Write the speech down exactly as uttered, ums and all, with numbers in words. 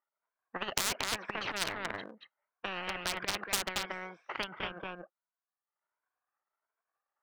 the act has returned, and my grandfather is thinking,